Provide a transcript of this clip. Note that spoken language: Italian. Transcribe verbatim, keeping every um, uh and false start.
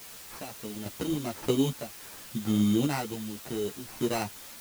è stata una prima assoluta di un album che uscirà